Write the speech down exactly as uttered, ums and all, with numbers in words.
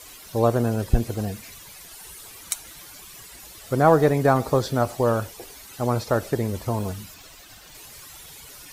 eleven and a tenth of an inch. But now we're getting down close enough where I want to start fitting the tone ring.